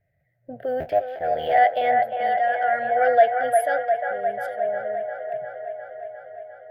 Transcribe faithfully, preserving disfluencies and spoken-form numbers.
Boutekilia and Beta are more likely Celtic names, however.